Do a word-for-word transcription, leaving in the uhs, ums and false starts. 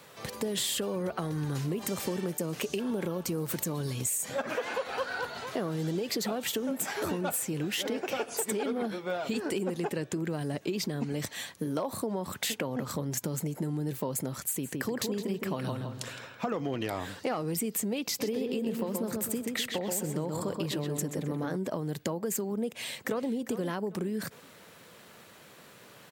The Shore am Mittwochvormittag im Radio für die Wallis. Ja, in der nächsten halben Stunde kommt es hier lustig. Das Thema heute in der Literaturwelle ist nämlich «Lachen macht stark» und das nicht nur in der Fasnachtszeit. Kurt Schniedrig, hallo. Hallo Monja. Ja, wir sind mit drin in der Fasnachtszeit. Spass und Lachen ist also der Moment an der Tagesordnung. Gerade im heutigen Leben braucht